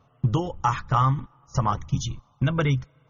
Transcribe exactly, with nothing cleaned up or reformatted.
दो अहकाम समात कीजिए। नंबर एक,